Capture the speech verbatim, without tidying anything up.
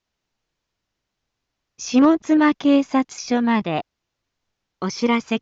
下妻警察署まで。お知らせ